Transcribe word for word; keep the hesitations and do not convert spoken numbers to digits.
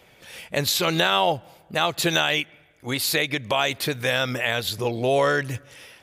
And so now, now tonight, we say goodbye to them as the Lord